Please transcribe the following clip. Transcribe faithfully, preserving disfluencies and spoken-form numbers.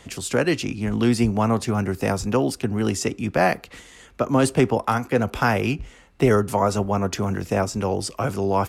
strategy. You know, losing one or two hundred thousand dollars can really set you back, but most people aren't going to pay their advisor one or two hundred thousand dollars over the life